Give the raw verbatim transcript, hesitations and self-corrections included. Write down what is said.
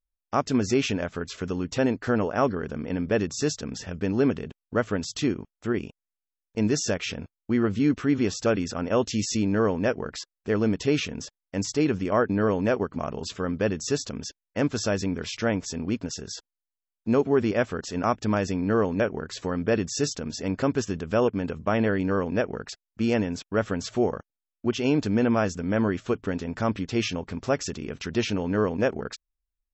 Optimization efforts for the lieutenant kernel algorithm in embedded systems have been limited. Reference two, three. In this section, we review previous studies on L T C neural networks, their limitations, and state-of-the-art neural network models for embedded systems, emphasizing their strengths and weaknesses. Noteworthy efforts in optimizing neural networks for embedded systems encompass the development of binary neural networks, B N Ns, reference four, which aim to minimize the memory footprint and computational complexity of traditional neural networks.